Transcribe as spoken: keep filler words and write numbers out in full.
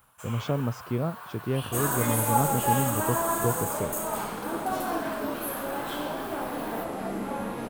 למשל מזכירה שתהיה אחראית גם על הזנת נתונים בתוך דוח אקסל.